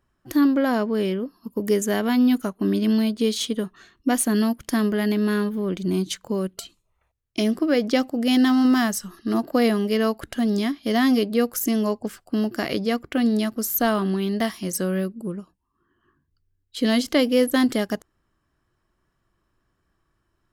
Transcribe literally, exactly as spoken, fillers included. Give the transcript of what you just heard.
Batambula wabweru okugeza abannyoka ku mirimu egy'ekiro basana okutambula ne manvuuli n'ekikooti. Enkuba ejja kugenda mu maaso n'okweyongera okutonnya era ng'ejja okusinga okufukumuka ejja kutonnya ku ssaawa mwenda ez'olweggulo. Kino kitegeeza nti akati